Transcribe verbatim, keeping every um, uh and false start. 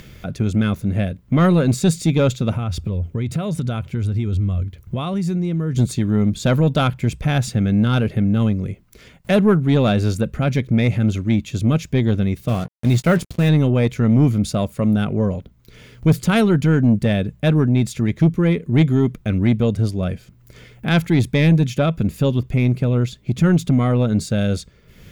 uh, to his mouth and head. Marla insists he goes to the hospital, where he tells the doctors that he was mugged. While he's in the emergency room, several doctors pass him and nod at him knowingly. Edward realizes that Project Mayhem's reach is much bigger than he thought, and he starts planning a way to remove himself from that world. With Tyler Durden dead, Edward needs to recuperate, regroup, and rebuild his life. After he's bandaged up and filled with painkillers, he turns to Marla and says,